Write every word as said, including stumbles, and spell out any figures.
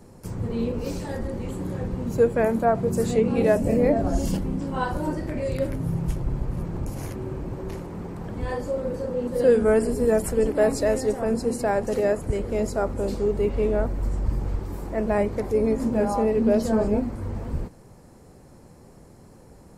So friends आपको से shake की जाती है। सो व्यूअर्स इस हिसाब से मेरे पास एज रेफरेंस स्टार दरियाज लेके हैं। सो आप लोग जरूर देखिएगा एंड लाइक कर देंगे। इस हिसाब से मेरे पास होंगे।